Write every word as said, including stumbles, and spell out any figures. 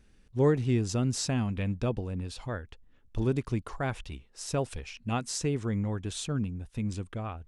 Lord, he is unsound and double in his heart, politically crafty, selfish, not savoring nor discerning the things of God.